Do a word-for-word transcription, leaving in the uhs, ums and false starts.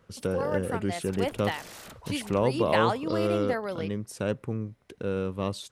was da äh, durch sie erlebt hat. Ich glaube auch, äh, an dem Zeitpunkt äh, war es